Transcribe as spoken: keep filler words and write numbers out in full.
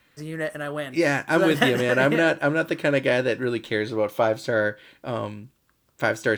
unit and I win. Yeah, I'm so with you, man. I'm yeah. not I'm not the kind of guy that really cares about five star um five star